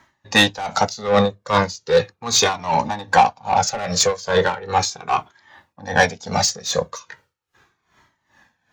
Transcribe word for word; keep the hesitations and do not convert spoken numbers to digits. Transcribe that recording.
ていた活動に関して、もしあの何かさらに詳細がありましたらお願いできますでしょうか。